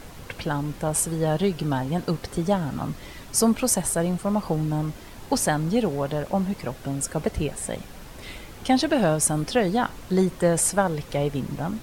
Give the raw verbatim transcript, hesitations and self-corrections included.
fortplantas via ryggmärgen upp till hjärnan som processar informationen och sen ger order om hur kroppen ska bete sig. Kanske behövs en tröja, lite svalka i vinden